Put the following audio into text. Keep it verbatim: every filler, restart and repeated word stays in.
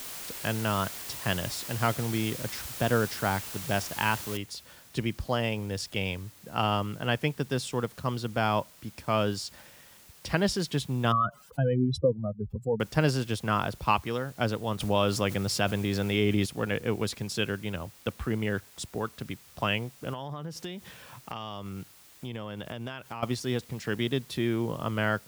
and not tennis? And how can we att- better attract the best athletes to be playing this game? Um, and I think that this sort of comes about because tennis is just not, I mean, we've spoken about this before, but tennis is just not as popular as it once was, like in the seventies and the eighties, when it, it was considered, you know, the premier sport to be playing, in all honesty. Um, you know, and, and that obviously has contributed to America